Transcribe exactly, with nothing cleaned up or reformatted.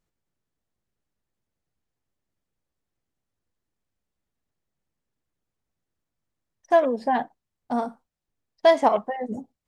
算不算？嗯，算小费吗？